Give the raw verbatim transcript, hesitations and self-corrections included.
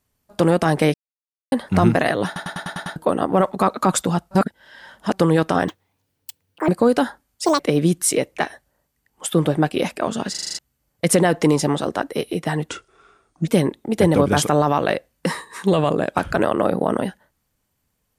hattunut jotain keikkoja Tampereella. Mm-hmm. Vuonna kaksituhatta hattunut jotain keikkoita. Ei vitsi, että musta tuntuu, että mäkin ehkä osaisin. Että se näytti niin semmoiselta, että ei, ei tämä nyt, miten, miten ne voi päästä lavalle, lavalle, vaikka ne on noin huonoja.